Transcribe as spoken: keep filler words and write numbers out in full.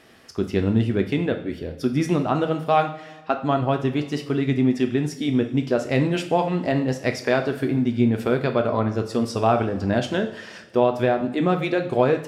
diskutieren und nicht über Kinderbücher. Zu diesen und anderen Fragen hat mein heute wichtig Kollege Dimitri Blinski mit Niklas N. gesprochen. N. ist Experte für indigene Völker bei der Organisation Survival International. Dort werden immer wieder Gräueltaten